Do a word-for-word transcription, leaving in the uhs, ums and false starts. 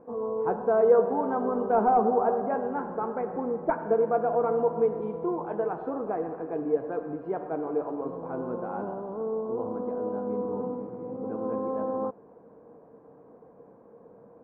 Hatta yakuna muntahahu al-jannah, sampai puncak daripada orang mukmin itu adalah surga yang akan dia disiapkan oleh Allah Subhanahu wa taala. Allahumma ja'alna minhum.